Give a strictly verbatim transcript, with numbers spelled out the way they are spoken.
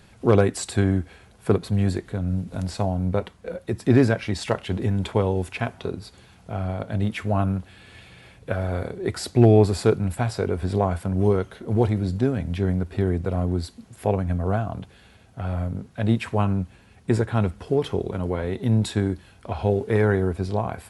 relates to Philip's music and, and so on, but it, it is actually structured in twelve chapters, uh, and each one uh, explores a certain facet of his life and work, what he was doing during the period that I was following him around. Um, and each one is a kind of portal, in a way, into a whole area of his life.